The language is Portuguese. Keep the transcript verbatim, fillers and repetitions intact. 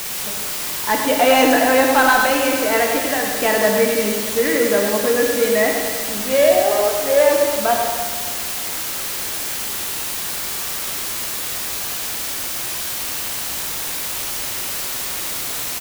Aqui, eu ia falar bem esse, era aquele da, que era da Britney Spears, alguma coisa assim, né? Meu Deus! Bat...